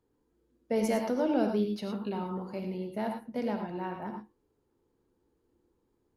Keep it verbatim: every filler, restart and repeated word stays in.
Pese a todo lo dicho, la homogeneidad de la balada